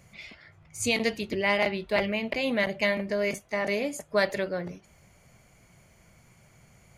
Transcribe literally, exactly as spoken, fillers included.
siendo titular habitualmente y marcando esta vez cuatro goles.